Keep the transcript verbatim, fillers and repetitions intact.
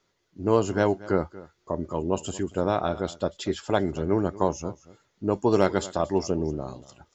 No es veu que, com que el nostre ciutadà ha gastat sis francs en una cosa, no podrà gastar-los en una altra.